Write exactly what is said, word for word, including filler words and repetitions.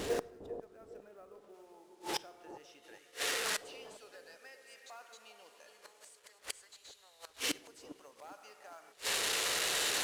Încep, eu vreau să merg la locul șaptezeci și trei. cinci sute de metri, patru minute. E puțin probabil ca